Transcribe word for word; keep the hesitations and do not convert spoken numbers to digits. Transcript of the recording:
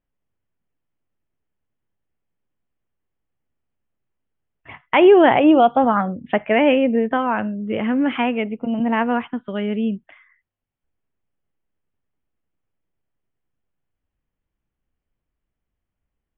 ايوه ايوه طبعا فاكراها، ايه دي طبعا، دي اهم حاجه، دي كنا بنلعبها واحنا صغيرين.